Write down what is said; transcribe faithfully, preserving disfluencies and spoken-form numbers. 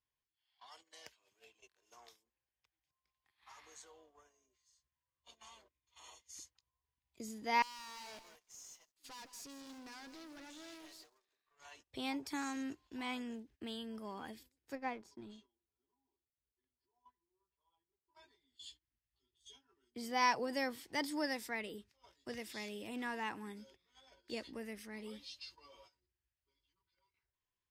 I never really belonged. I was always an outcast. Is that Foxy Melody, whatever it is? Phantom Man- Mangle. I forgot its name. Is that Wither? That's Wither Freddy. Wither Freddy. I know that one. Yep, Wither Freddy.